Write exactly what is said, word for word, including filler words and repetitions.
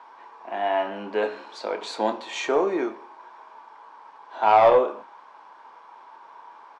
And uh, so I just want to show you how